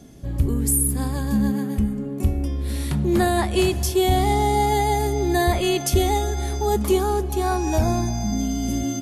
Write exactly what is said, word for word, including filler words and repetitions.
不散。那一天，那一天，我丢掉了你。